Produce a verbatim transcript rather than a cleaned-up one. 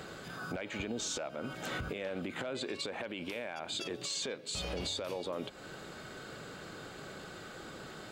Nitrogen is seven, and because it's a heavy gas, it sits and settles on